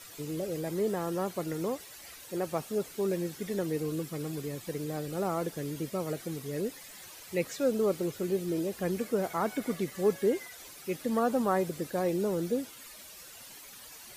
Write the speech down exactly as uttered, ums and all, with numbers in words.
இல்லை, எல்லாமே நான் தான் பண்ணணும். ஏன்னா பசங்க ஸ்கூலில் நிறுத்திட்டு நம்ம இது ஒன்றும் பண்ண முடியாது சரிங்களா. அதனால் ஆடு கண்டிப்பாக வளர்க்க முடியாது. நெக்ஸ்ட்டு வந்து ஒருத்தவங்க சொல்லியிருந்தீங்க, கன்று ஆட்டுக்குட்டி போட்டு எட்டு மாதம் ஆகிடுதுக்கா, இன்னும் வந்து